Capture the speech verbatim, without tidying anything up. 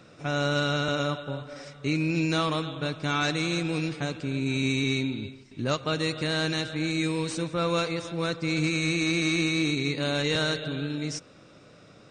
إن ربك عليم حكيم لقد كان في يوسف وإخوته آيات للسائلين